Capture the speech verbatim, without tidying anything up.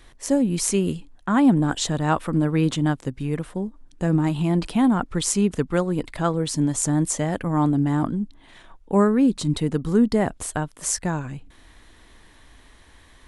So you see, I am not shut out from the region of the beautiful, though my hand cannot perceive the brilliant colors in the sunset or on the mountain, or reach into the blue depths of the sky.